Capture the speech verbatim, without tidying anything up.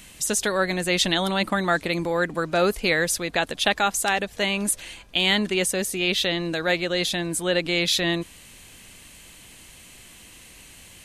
sister organization, Illinois Corn Marketing Board. We're both here, so we've got the checkoff side of things and the association, the regulations, litigation.